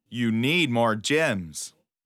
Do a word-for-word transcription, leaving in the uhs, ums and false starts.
You need more gems.